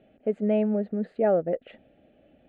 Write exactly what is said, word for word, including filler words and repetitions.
His name was Musyalovich.